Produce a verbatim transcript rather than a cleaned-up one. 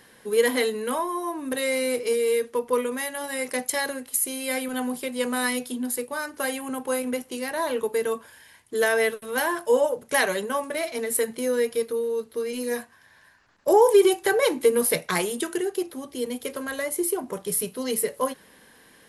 tuvieras el nombre, eh, po- por, lo menos de cachar que si hay una mujer llamada X no sé cuánto, ahí uno puede investigar algo, pero la verdad, o claro, el nombre en el sentido de que tú, tú digas, o directamente, no sé, ahí yo creo que tú tienes que tomar la decisión, porque si tú dices, oye,